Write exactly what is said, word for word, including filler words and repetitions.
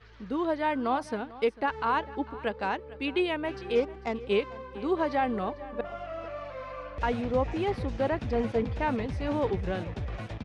दू हजार नौ सँ एकटा आर उपप्रकार पी डी एम एच एक एन एक दू हजार नौ आ यूरोपीय सुग्गरक जनसंख्यामे सेहो उभरल।